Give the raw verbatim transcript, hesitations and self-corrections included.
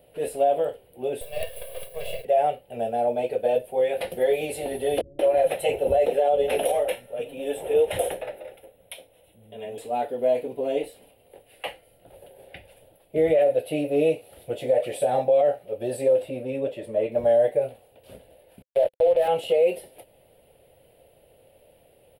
this lever, loosen it, push it down, and then that'll make a bed for you. Very easy to do. You don't have to take the legs out anymore like you used to. And then just lock her back in place. Here you have the T V, which you got your sound bar, a Vizio T V, which is made in America. You got pull down shades.